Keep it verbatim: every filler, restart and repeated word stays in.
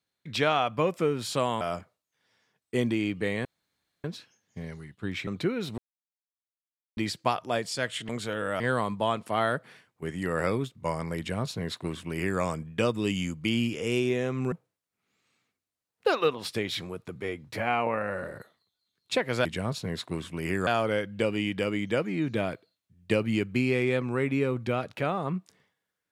Good job. Both those songs, uh, indie bands, and we appreciate them too. As the spotlight sections are uh, here on Bonfire with your host, Bon Lee Johnson, exclusively here on W B A M, the little station with the big tower. Check us out, Johnson, exclusively here out at w w w dot w b a m radio dot com.